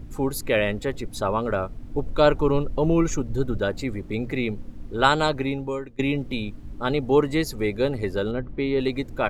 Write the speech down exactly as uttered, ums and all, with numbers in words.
Foods केळ्यांच्या चिप्सा वांगडा, उपकार करून अमूल शुध्द दुदाची व्हिपिंग क्रीम, लाना ग्रीनबर्ड ग्रीन टी आनी बोर्जेस वेगन हेझलनट पेय लेगीत काड.